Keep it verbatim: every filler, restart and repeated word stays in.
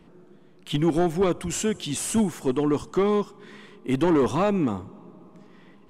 qui nous renvoie à tous ceux qui souffrent dans leur corps et dans leur âme